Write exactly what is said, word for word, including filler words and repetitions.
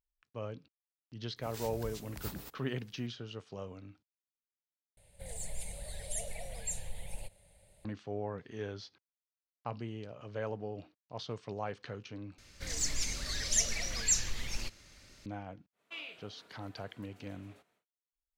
but you just gotta roll with it when creative juices are flowing. twenty-four is I'll be available also for life coaching. And that, just contact me again.